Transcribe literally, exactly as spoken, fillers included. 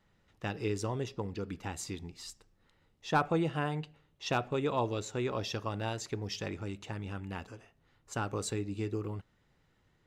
در اعزامش به اونجا بی تأثیر نیست. شب‌های هنگ شب‌های آوازهای عاشقانه است که مشتری‌های کمی هم نداره. سربازهای دیگه دور اون